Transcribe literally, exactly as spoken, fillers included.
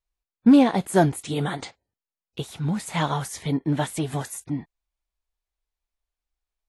Mehr als sonst jemand. Ich muss herausfinden, was sie wussten.